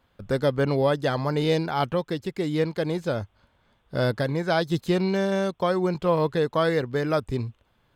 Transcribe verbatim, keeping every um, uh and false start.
te ka ben wo jam man yen atoke chike yen kanisa uh, kanisa achi chen uh, koy won to ke koy er be latin